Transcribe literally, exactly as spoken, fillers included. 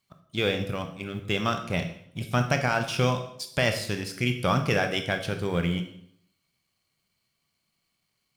Io entro in un tema che il fantacalcio spesso è descritto anche da dei calciatori